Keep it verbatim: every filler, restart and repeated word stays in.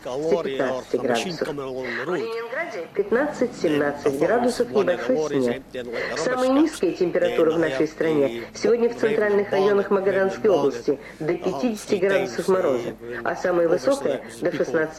пятнадцать градусов. В Ленинграде пятнадцать-семнадцать градусов, небольшой снег. Самая низкая температура в нашей стране сегодня в центральных районах Магаданской области до пятидесяти градусов мороза, а самая высокая до шестнадцати